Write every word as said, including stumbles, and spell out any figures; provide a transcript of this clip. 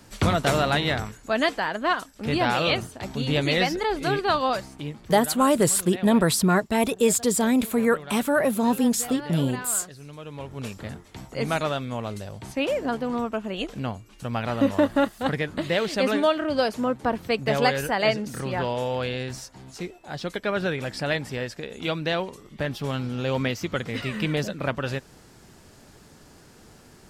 Bona tarda, Laia. Bona tarda. Un dia tal? més. Aquí, dia divendres més, dos d'agost. I... That's why the Sleep Number Smart Bed is designed for your ever-evolving sleep needs. És un número molt bonic, eh? A mi m'agrada molt el deu. Sí? És el teu número preferit? No, però m'agrada molt. Perquè deu sembla... És molt rodó, és molt perfecte, és l'excel·lència. És rodó, és... Sí, això que acabes de dir, l'excel·lència. És que jo amb deu penso en Leo Messi, perquè qui, qui més representa...